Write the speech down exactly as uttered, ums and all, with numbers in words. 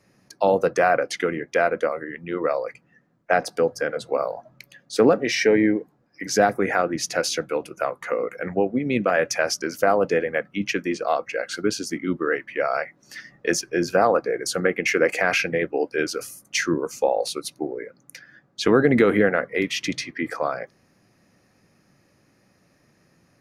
all the data to go to your Datadog or your New Relic. That's built in as well. So let me show you exactly how these tests are built without code. And what we mean by a test is validating that each of these objects, so this is the Uber A P I, is, is validated. So making sure that cache enabled is a true or false, so it's Boolean. So we're going to go here in our H T T P client.